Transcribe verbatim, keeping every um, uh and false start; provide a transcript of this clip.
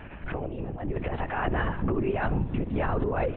ช่วงนี้มันอยู่เทศกาลนะรู้หรือยังหยุดยาวด้วย